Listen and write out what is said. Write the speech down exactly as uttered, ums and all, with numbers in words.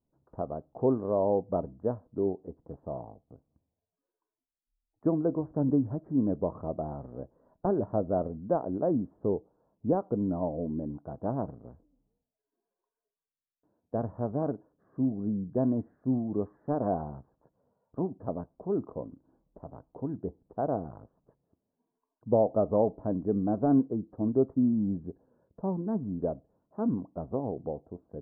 توکل را بر جهد و اکتساب. جمله گفتند ای حکیم با خبر، الحذر دع لیس یغنا من قدر. در حذر شوریدن شور و شر است، رو توکل کن توکل بهتر است. با قضا پنجه مزن ای تند و تیز، تا نگیرد هم قضا با تو